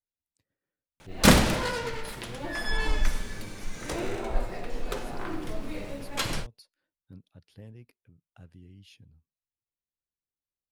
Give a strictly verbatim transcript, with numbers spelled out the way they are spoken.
And Atlantic Aviation.